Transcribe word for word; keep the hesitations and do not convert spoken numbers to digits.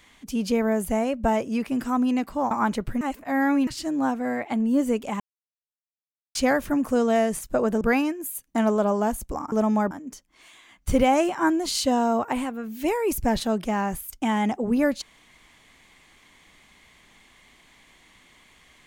D J Rose, but you can call me Nicole, entrepreneur, fashion lover, and music addict. Cher from Clueless, but with the brains and a little less blonde, a little more blonde. Today on the show, I have a very special guest, and we are